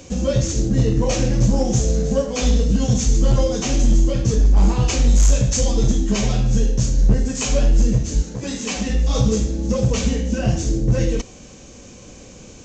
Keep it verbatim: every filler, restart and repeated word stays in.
Face being broken and bruised, verbally abused, fed on and disrespected. A high many sex on that you collected. It's expected, things can get ugly. Don't forget that they can